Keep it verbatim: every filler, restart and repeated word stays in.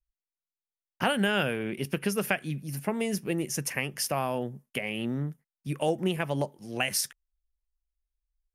I don't know. It's because the fact you, the problem is when it's a tank style game, you ultimately have a lot less